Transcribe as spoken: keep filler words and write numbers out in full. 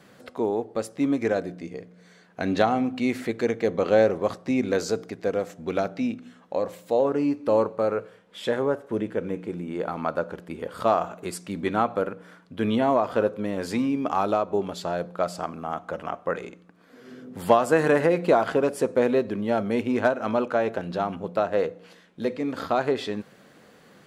को पस्ती में गिरा देती है, अंजाम की फ़िक्र के बग़ैर वक्ती लज्जत की तरफ बुलाती और फ़ौरी तौर पर शहवत पूरी करने के लिए आमादा करती है, ख़्वाह इसकी बिना पर दुनिया व आखिरत में अजीम आलाब व मसाइब का सामना करना पड़े। वाज़ेह रहे कि आखिरत से पहले दुनिया में ही हर अमल का एक अंजाम होता है, लेकिन ख्वाहिश